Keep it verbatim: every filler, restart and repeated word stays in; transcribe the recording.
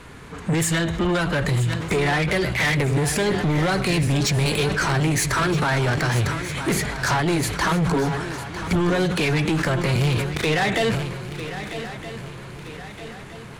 Visceral पूर्वा कहते हैं। Parietal and visceral पूर्वा के बीच में एक खाली स्थान पाया जाता है। इस खाली स्थान को प्लूरल कैविटी कहते हैं। पेराइटल